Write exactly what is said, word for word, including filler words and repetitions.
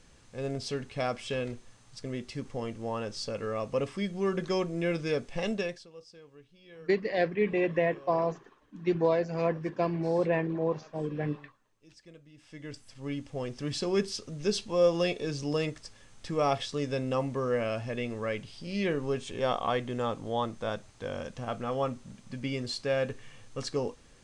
and then insert caption. It's going to be two point one, et cetera. But if we were to go near the appendix, so let's say over here. With every day that passed, the boy's heart become more and more silent. It's going to be figure three point three. So it's this uh, link is linked to actually the number uh, heading right here, which yeah, I do not want that uh, to happen. I want to be instead, let's go